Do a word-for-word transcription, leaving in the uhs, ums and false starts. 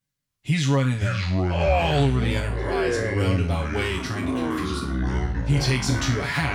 He's running all over the Enterprise in a roundabout way, trying to confuse him. He takes him to a hatch